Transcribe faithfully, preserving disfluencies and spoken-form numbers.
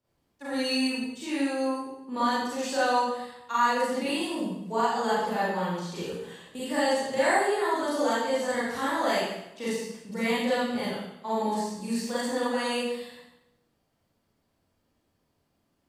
three, two months or so, I was debating what elective I wanted to do. Because there are, you know, those electives that are kind of like just random and almost useless in a way.